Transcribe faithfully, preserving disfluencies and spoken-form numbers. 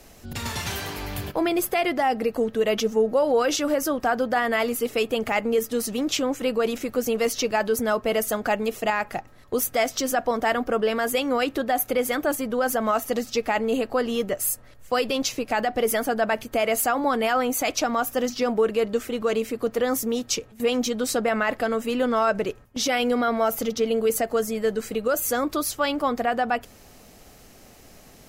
O Ministério da Agricultura divulgou hoje o resultado da análise feita em carnes dos vinte e um frigoríficos investigados na Operação Carne Fraca. Os testes apontaram problemas em oito das trezentas e duas amostras de carne recolhidas. Foi identificada a presença da bactéria Salmonella em sete amostras de hambúrguer do frigorífico Transmite, vendido sob a marca Novilho Nobre. Já em uma amostra de linguiça cozida do Frigo Santos, foi encontrada a bactéria